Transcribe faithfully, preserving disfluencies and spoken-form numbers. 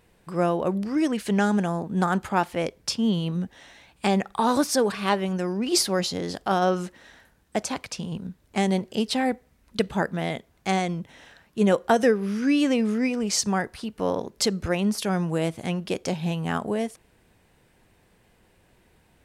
grow a really phenomenal nonprofit team and also having the resources of a tech team and an H R department and, you know, other really, really smart people to brainstorm with and get to hang out with.